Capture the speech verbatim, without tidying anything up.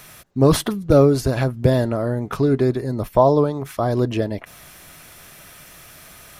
Most of those that have been are included in the following phylogenetic.